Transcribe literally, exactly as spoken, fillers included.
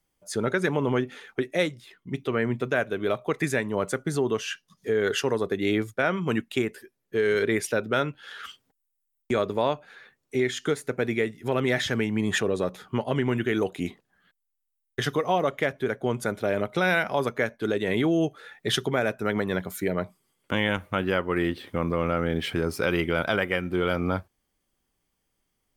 Ezért mondom, hogy, hogy egy, mit tudom én, mint a Daredevil, akkor tizennyolc epizódos ö, sorozat egy évben, mondjuk két ö, részletben kiadva, és közte pedig egy valami esemény minisorozat, ami mondjuk egy Loki. És akkor arra a kettőre koncentráljanak le, az a kettő legyen jó, és akkor mellette meg menjenek a filmek. Igen, nagyjából így gondolnám én is, hogy ez elég lenne, elegendő lenne.